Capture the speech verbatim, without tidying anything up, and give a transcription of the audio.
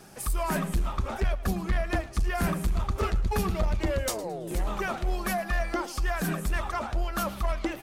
Sol, dépourer les tiens, tout le monde en est. Dépourer les Rachel, c'est comme pour l'enfant.